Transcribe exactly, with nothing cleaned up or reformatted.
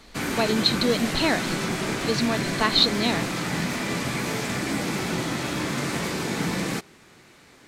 Why didn't you do it in Paris? There's more the fashion there.